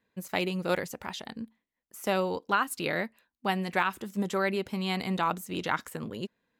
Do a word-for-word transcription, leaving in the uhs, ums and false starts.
fighting voter suppression. So last year, when the draft of the majority opinion in Dobbs v. Jackson leaked,